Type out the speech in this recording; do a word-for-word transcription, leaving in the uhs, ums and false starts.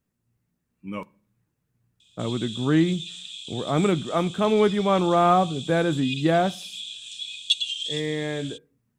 No. I would agree. I'm gonna. I'm coming with you on Rob. That that is a yes. And